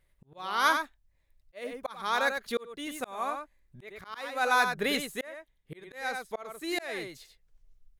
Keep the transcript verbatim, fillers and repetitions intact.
वाह! एहि पहाड़क चोटीसँ देखाइवला दृश्य हृदयस्पर्शी अछि।